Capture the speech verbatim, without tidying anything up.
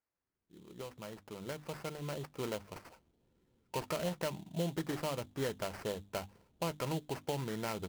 jos mä istuin leffassa, niin mä istuin leffassa. Koska ehkä mun piti saada tietää se, että vaikka nukkus pommiin näytös